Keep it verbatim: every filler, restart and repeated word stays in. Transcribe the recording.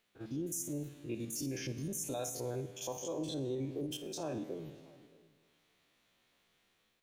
Diensten, medizinischen Dienstleistungen, Tochterunternehmen und Beteiligungen.